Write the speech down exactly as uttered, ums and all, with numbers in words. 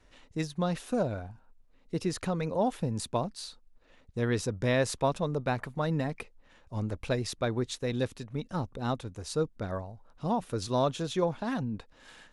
is my fur. It is coming off in spots. There is a bare spot on the back of my neck, on the place by which they lifted me up out of the soap barrel, half as large as your hand.